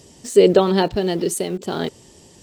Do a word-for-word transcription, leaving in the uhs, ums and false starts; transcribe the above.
They don't happen at the same time.